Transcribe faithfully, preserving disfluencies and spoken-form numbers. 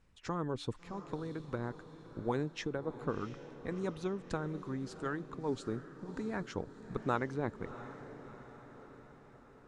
Astronomers have calculated back when it should have occurred, and the observed time agrees very closely with the actual, but not exactly.